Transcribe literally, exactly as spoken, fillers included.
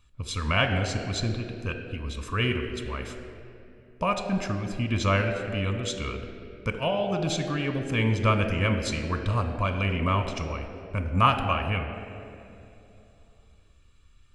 Of Sir Magnus it was hinted that he was afraid of his wife, but in truth he desired it to be understood that all the disagreeable things done at the embassy were done by Lady Mountjoy, and not by him.